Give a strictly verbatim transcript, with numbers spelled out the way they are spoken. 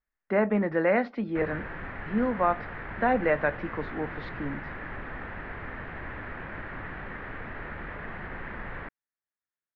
Dêr binne de lêste jierren hiel wat deiblêdartikels oer ferskiend.